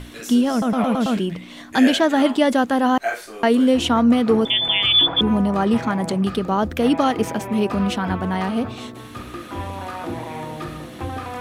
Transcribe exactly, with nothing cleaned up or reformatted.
की है और शदीद अंदेशा जाहिर किया जाता रहा इसराइल ने शाम में दो होने वाली खाना जंगी के बाद कई बार इस असलहे को निशाना बनाया है।